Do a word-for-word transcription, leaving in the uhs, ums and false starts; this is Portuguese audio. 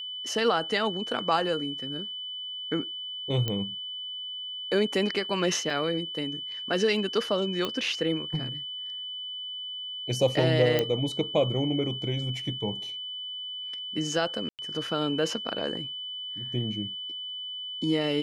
sei lá, tem algum trabalho ali, entendeu? Eu, Uhum. eu entendo que é comercial, eu entendo. Mas eu ainda tô falando de outro extremo, cara. Você está falando da, É, da música padrão número três do TikTok. exatamente, eu tô falando dessa parada aí. Entendi. E aí.